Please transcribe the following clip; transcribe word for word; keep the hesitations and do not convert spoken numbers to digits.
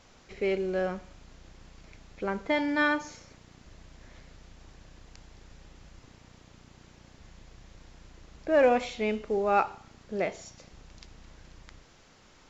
fil fl-antennas. Però shrimp huwa lest.